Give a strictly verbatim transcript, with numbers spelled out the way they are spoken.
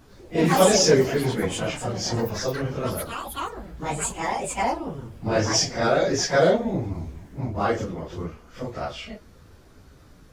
Ele faleceu, infelizmente. Acho que faleceu no passado ou retrasado. Mas esse cara, esse cara é um... Mas esse cara, esse cara é um, um baita de um ator. Fantástico.